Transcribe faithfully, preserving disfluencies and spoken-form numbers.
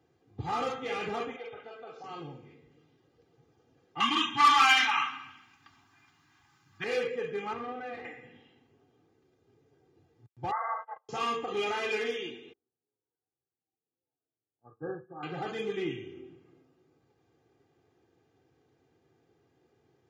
भारत की आजादी के पचहत्तर साल होंगे, अमृत पर्व आएगा। देश के दीवानों ने बारह साल तक लड़ाई लड़ी और देश को आजादी मिली।